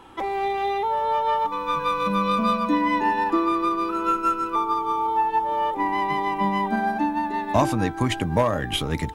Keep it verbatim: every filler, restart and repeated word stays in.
Often they pushed a barge so they could